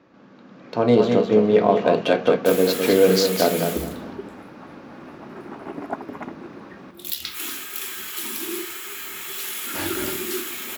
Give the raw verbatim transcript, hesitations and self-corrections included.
Tony is dropping me off at Jacob Pedestrians Garden.